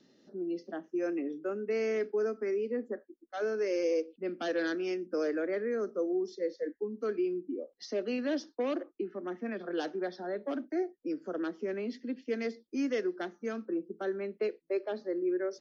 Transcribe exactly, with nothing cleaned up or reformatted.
administraciones, dónde puedo pedir el certificado de, de empadronamiento, el horario de autobuses, el punto limpio, seguidos por informaciones relativas a deporte, información e inscripciones y de educación, principalmente becas de libros